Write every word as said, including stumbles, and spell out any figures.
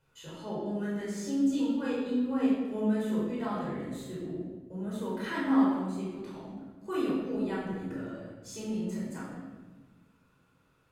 时候，我们的心境会因为我们所遇到的人事物，我们所看到的东西不同，会有不一样的一个心灵成长。